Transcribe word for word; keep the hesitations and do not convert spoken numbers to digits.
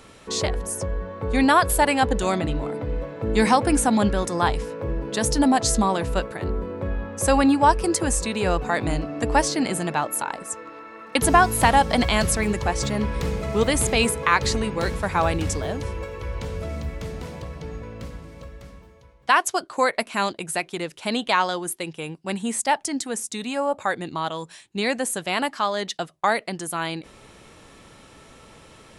shifts. You're not setting up a dorm anymore. You're helping someone build a life, just in a much smaller footprint. So when you walk into a studio apartment, the question isn't about size. It's about setup and answering the question, will this space actually work for how I need to live? That's what Court account executive Kenny Gallo was thinking when he stepped into a studio apartment model near the Savannah College of Art and Design.